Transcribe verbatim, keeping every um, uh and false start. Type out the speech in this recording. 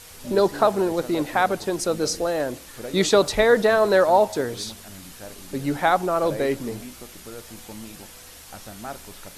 no covenant with the inhabitants of this land. You shall tear down their altars, but you have not obeyed me.